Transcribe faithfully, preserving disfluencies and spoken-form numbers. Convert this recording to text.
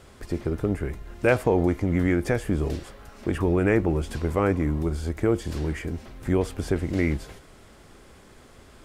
particular country. Therefore, we can give you the test results, which will enable us to provide you with a security solution for your specific needs.